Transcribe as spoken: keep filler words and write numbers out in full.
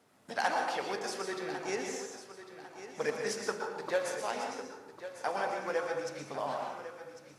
that I don't care what this religion is, but if this is the book, the judge suffices, I want to be whatever these people are.